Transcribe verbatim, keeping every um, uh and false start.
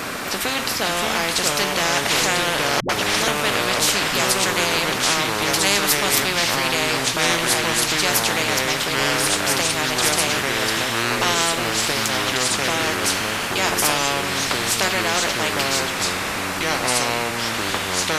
the food, so I just did that. I had a little bit of a cheat yesterday. Um, today was supposed to be my free day, but I used yesterday as my free day, so I'm staying on it today. Um, but, yeah, so started out at like, yeah, so